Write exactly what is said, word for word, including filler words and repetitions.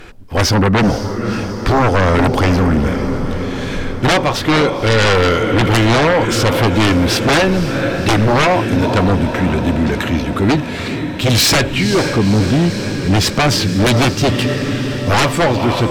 Vraisemblablement, pour euh, le président lui-même. Non, parce que euh, le président, ça fait des semaines, des mois, et notamment depuis le début de la crise du Covid, qu'il sature, comme on dit, l'espace médiatique. Alors, à force de se